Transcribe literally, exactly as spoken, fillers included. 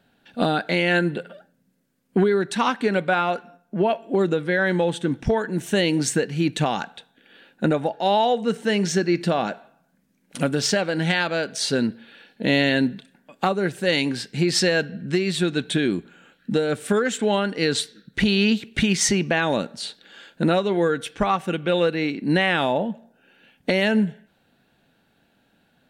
Uh, and we were talking about what were the very most important things that he taught. And of all the things that he taught, of the seven habits and and other things, he said these are the two. The first one is P, P C balance. In other words, profitability now and